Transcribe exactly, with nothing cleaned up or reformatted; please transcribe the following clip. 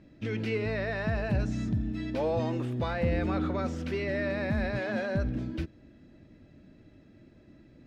Чудес он в поэмах воспет.